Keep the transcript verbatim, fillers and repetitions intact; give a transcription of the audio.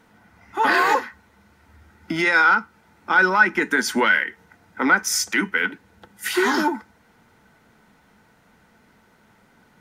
Huh? Yeah, I like it this way. I'm not stupid. Phew.